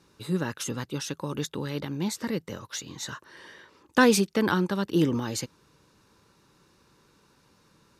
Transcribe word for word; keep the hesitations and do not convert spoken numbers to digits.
hyväksyvät, jos se kohdistuu heidän mestariteoksiinsa, tai sitten antavat ilmaiseksi.